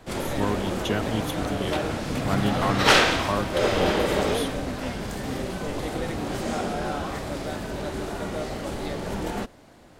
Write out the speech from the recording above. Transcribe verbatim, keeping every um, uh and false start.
floating gently through the air, landing on the hard coals.